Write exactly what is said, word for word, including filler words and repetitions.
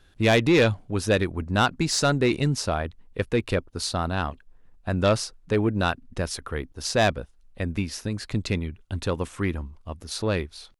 The idea was that it would not be Sunday inside if they kept the sun out, and thus they would not desecrate the Sabbath, and these things continued until the freedom of the slaves.